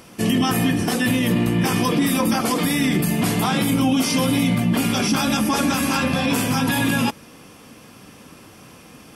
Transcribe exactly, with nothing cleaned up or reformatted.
כמעט מתחננים, קח אותי, לא קח אותי, היינו ראשונים, הוא קשה נפל נחל והתחנן לרב